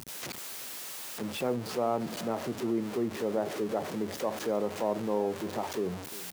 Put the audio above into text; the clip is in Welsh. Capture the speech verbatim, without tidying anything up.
Yn siawns dda nath y dwyn gweithio felly gallwn ni stopio ar y ffordd nôl dydd Sadwrn.